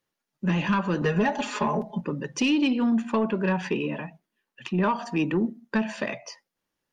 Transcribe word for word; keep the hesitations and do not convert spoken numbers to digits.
Wy hawwe de wetterfal op 'e betiide jûn fotografearre, it ljocht wie doe perfekt.